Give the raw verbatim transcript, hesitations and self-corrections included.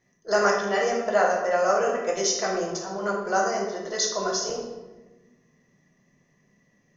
La maquinària emprada per a l'obra requereix camins amb una amplada entre tres coma cinc